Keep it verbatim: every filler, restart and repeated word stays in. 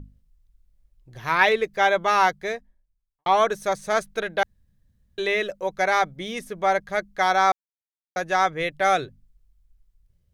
घाइल करबाक आओर सशस्त्र डकैतीक लेल ओकरा बीस बरखक कारावासक सजा भेटल।